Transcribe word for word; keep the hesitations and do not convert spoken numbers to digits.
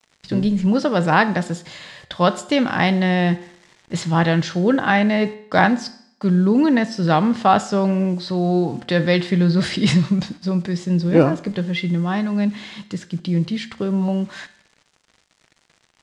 Richtung ging. Ich muss aber sagen, dass es trotzdem eine, es war dann schon eine ganz gelungene Zusammenfassung so der Weltphilosophie, so ein bisschen so, ja, ja, es gibt da verschiedene Meinungen, es gibt die und die Strömung.